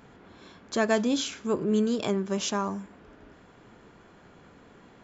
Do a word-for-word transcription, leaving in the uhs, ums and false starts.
Jagadish Rukmini and Vishal